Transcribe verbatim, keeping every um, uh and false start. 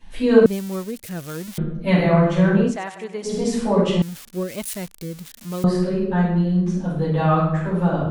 Few of them were recovered, and our journeys after this misfortune were effected mostly by means of the dog Travaux.